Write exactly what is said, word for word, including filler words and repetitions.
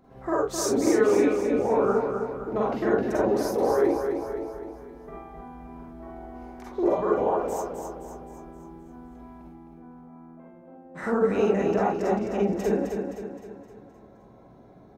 hurt severely or not here to tell the story. Love her lots. Her being adopted into